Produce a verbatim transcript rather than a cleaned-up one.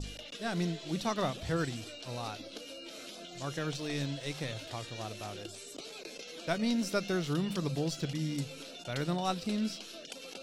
Yeah, I mean, we talk about parity a lot. Mark Eversley and A K have talked a lot about it. That means that there's room for the Bulls to be better than a lot of teams.